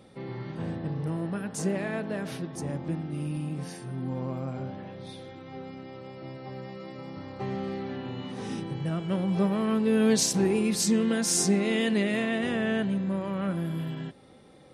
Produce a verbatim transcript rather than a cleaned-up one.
And all my dad left for dead beneath the waters. And I'm no longer a slave to my sin anymore.